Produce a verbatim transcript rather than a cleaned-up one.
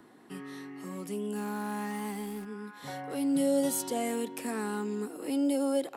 Holding on, we knew this day would come, we knew it